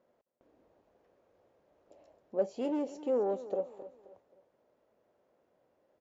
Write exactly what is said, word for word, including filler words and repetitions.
Васильевский остров.